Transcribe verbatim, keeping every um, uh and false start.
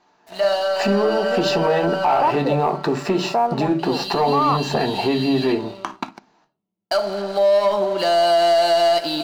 Fewer fishermen are heading out to fish due to strong winds and heavy rain.